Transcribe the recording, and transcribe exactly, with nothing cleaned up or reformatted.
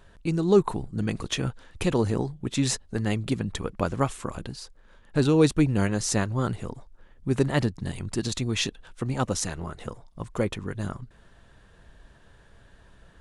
In the local nomenclature, Kettle Hill, which is the name given to it by the Rough Riders, has always been known as San Juan Hill, with an added name to distinguish it from the other San Juan Hill of greater renown.